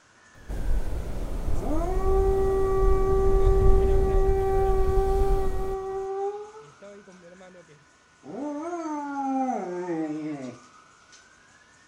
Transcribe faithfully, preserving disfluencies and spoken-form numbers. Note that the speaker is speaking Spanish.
Estaba ahí con mi hermano que...